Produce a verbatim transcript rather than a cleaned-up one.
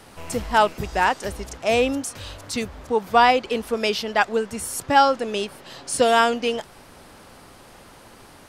to help with that, as it aims to provide information that will dispel the myth surrounding